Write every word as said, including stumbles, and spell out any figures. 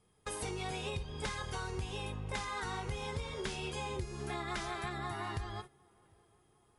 Señorita bonita, I really need it now.